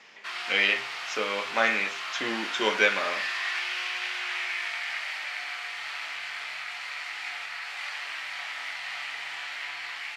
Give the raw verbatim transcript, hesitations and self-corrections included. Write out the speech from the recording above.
Okay, so mine is two two of them are